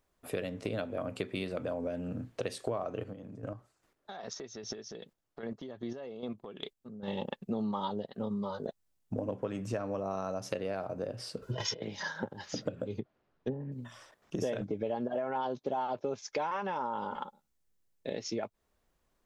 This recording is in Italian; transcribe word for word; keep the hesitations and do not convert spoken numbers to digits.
Fiorentina, abbiamo anche Pisa, abbiamo ben tre squadre, quindi no? Eh sì, sì, sì, sì. Fiorentina, Pisa e Empoli, eh, non male, non male. Monopolizziamo la, la Serie A adesso. La Serie A, sì. Senti, per andare a un'altra toscana, eh, si va